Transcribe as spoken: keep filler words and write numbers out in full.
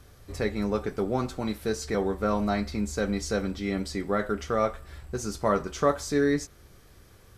Taking a look at the one twenty-fifth scale Revell nineteen seventy-seven G M C record truck. This is part of the truck series.